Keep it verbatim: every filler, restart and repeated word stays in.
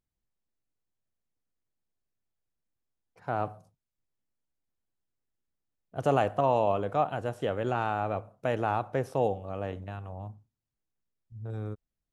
ครับอาจจะหลายต่อหรือก็อาจจะเสียเวลาแบบไปรับไปส่งอะไรอย่างเงี้ยเนาะเออ